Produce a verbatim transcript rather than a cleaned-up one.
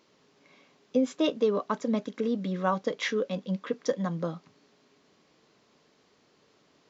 Instead they will automatically be routed through an encrypted number.